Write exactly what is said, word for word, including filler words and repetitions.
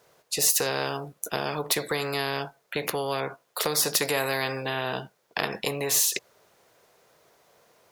just uh, uh, hope to bring uh, people uh, closer together and uh, and in this